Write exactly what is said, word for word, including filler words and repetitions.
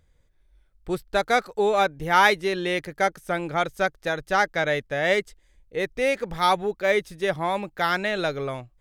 पुस्तकक ओ अध्याय जे लेखकक संघर्षक चर्चा करैत अछि, एतेक भावुक अछि जे हम कानय लगलहुँ।